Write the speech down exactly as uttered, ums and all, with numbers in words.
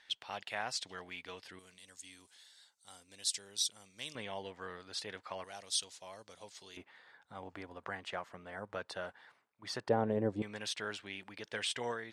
podcast where we go through and interview uh, ministers, um, mainly all over the state of Colorado so far, but hopefully uh, we'll be able to branch out from there. But uh, we sit down and interview ministers. We we get their stories.